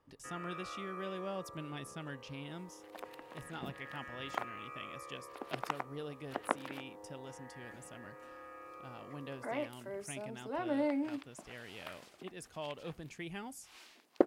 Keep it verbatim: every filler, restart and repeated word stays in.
summer this year really well. It's been my summer jams. It's not like a compilation or anything. It's just it's a really good C D to listen to in the summer. Uh, windows Great down, cranking out the, out the stereo. It is called Open Treehouse.